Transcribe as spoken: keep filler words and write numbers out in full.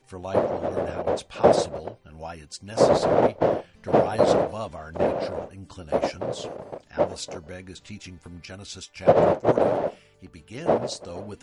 for Life will learn how it's possible and why it's necessary to rise above our natural inclinations. Alistair Begg is teaching from Genesis chapter forty. He begins, though, with